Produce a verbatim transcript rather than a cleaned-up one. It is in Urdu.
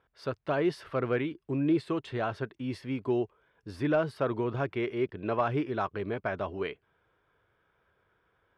ستائیس فروری انیس سو چھیاسٹھ عیسوی کو ضلع سرگودھا کے ایک نواحی علاقے میں پیدا ہوئے۔